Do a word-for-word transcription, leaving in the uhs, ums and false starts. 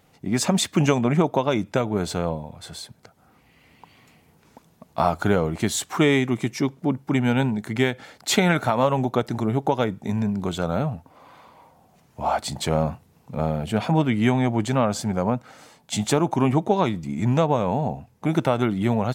이게 삼십 분 정도는 효과가 있다고 해서요. 하셨습니다. 아, 그래요. 이렇게 스프레이로 이렇게 쭉 뿌리면은 그게 체인을 감아놓은 것 같은 그런 효과가 있는 거잖아요. 와, 진짜. 아, 저 한 번도 이용해 보지는 않았습니다만 진짜로 그런 효과가 있나 봐요. 그러니까 다들 이용을